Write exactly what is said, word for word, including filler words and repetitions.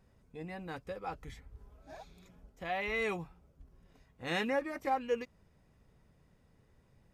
የኔ እናት እባክሽ ታየው እኔ ቤት ያለ